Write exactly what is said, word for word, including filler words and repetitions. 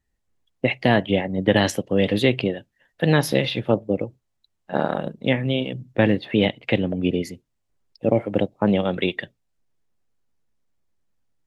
تحتاج يعني دراسة طويلة زي كذا. فالناس إيش يفضلوا؟ آه يعني بلد فيها يتكلموا إنجليزي، يروحوا بريطانيا وأمريكا.